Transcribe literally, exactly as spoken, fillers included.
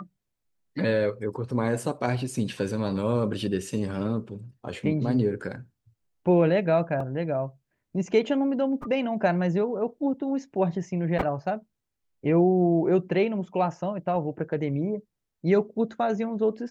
É, eu curto mais essa parte, assim, de fazer manobra, de descer em rampa. Acho muito Entendi. maneiro, cara. Pô, legal, cara, legal. No skate eu não me dou muito bem, não, cara, mas eu, eu curto o esporte, assim, no geral, sabe? Eu, eu treino musculação e tal, vou pra academia, e eu curto fazer uns outros